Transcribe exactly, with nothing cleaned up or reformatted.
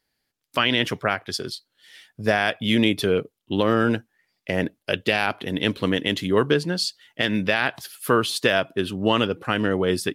financial practices that you need to learn and adapt and implement into your business. And that first step is one of the primary ways that